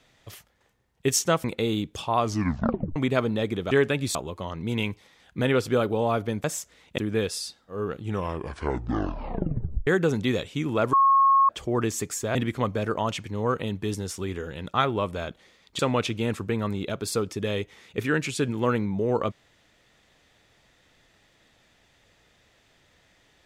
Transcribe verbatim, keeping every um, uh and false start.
It's nothing a positive. We'd have a negative. Jared, thank you so much. Outlook on, meaning many of us would be like, well, I've been this through this, or, you know, I've had that. Jared doesn't do that. He leverages toward his success and to become a better entrepreneur and business leader. And I love that. So much again for being on the episode today. If you're interested in learning more about